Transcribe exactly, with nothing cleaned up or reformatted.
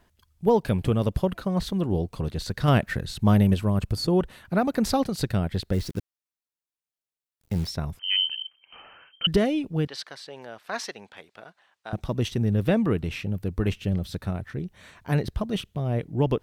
Welcome to another podcast from the Royal College of Psychiatrists. My name is Raj Pathord, and I'm a consultant psychiatrist based at the in South. Today we're discussing a fascinating paper uh, published in the November edition of the British Journal of Psychiatry, and it's published by Robert